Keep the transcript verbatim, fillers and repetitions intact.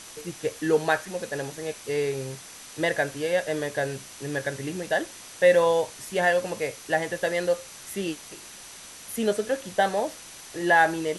Es decir, que lo máximo que tenemos en, en, mercantil, en, mercan, en mercantilismo y tal, pero sí es algo como que la gente está viendo, sí, si nosotros quitamos la minería